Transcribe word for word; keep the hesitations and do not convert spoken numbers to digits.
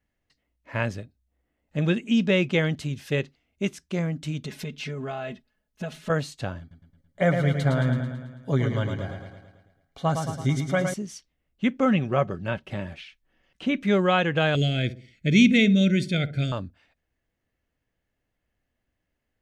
has it. And with eBay Guaranteed Fit, it's guaranteed to fit your ride the first time, every, every time, time, or your money back. Plus, at these prices, you're burning rubber, not cash. Keep your ride or die alive at ebay motors dot com.